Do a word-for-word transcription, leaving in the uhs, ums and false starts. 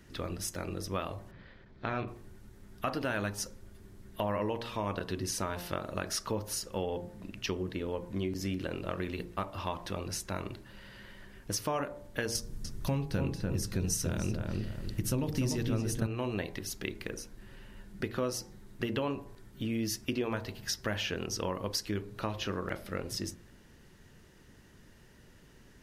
to understand as well. Um, other dialects are a lot harder to decipher, like Scots or Geordie or New Zealand are really hard to understand. As far as content, content is concerned, concerned it's a lot it's easier a lot to understand non-native speakers because they don't use idiomatic expressions or obscure cultural references.